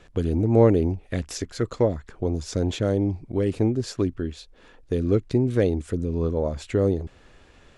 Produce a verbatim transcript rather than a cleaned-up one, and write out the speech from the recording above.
But in the morning, at six o'clock, when the sunshine wakened the sleepers, they looked in vain for the little Australian.